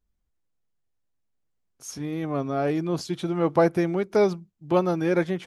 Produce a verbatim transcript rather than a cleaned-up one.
Sim, mano. Aí no sítio do meu pai tem muitas bananeiras. A gente